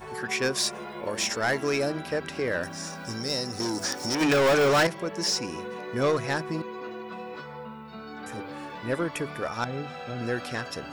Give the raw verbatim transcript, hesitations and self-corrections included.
handkerchiefs, or straggly unkempt hair, the men who knew no other life but the sea, no happiness, never took their eyes from their captain.